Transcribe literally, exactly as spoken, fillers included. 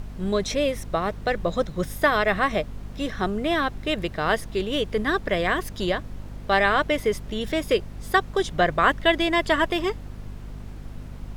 मुझे इस बात पर बहुत गुस्सा आ रहा है कि हमने आपके विकास के लिए इतना प्रयास किया, पर आप इस इस्तीफे से सब कुछ बर्बाद कर देना चाहते हैं।